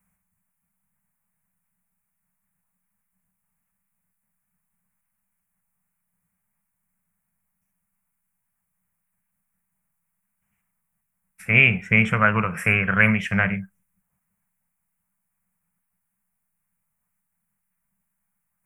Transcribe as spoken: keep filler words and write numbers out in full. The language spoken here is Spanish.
Sí, sí, yo calculo que sí, re millonario.